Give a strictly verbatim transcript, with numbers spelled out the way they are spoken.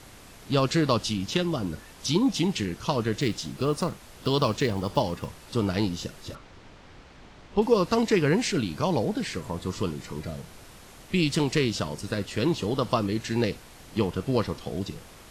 要知道几千万呢，仅仅只靠着这几个字儿得到这样的报酬就难以想象。不过当这个人是李高楼的时候就顺理成章了，毕竟这小子在全球的范围之内有着多少仇家，